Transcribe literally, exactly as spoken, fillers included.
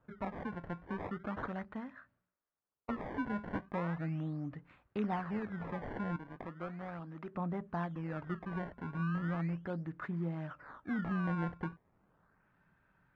Vous passez votre plus de temps sur la Terre? Et si votre rapport au monde et la réalisation de votre bonheur ne dépendaient pas de la découverte d'une meilleure méthode de prière ou d'une meilleure technique?